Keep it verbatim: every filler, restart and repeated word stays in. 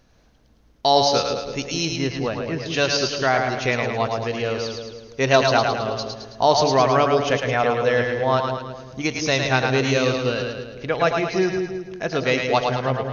Also, the easiest way is just subscribe to the channel and watch the videos. It helps out the most. Also, we're on Rumble. Check me out over there if you want. You get the same kind of videos, but if you don't like YouTube, that's okay. Watch me on Rumble.